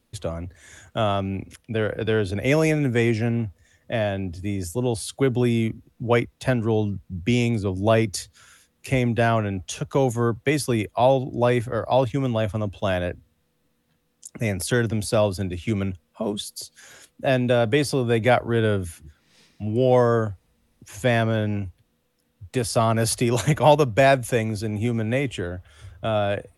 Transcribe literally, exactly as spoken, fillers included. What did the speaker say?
based on. Um, there, there's an alien invasion, and these little squibbly white tendril beings of light came down and took over basically all life or all human life on the planet. They inserted themselves into human hosts, and uh, basically they got rid of war, famine, dishonesty, like all the bad things in human nature. Uh,